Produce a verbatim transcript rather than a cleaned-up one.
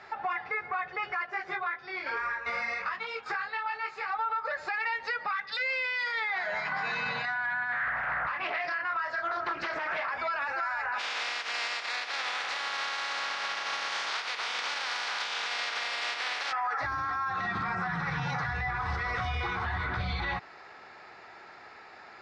बाटलीत बाटली काचेची बाटली आणि चालण्यावाल्याची हवा बघून सगळ्यांची बाटली आणि हे गाणं माझ्याकडून तुमच्यासाठी हातवर हातवर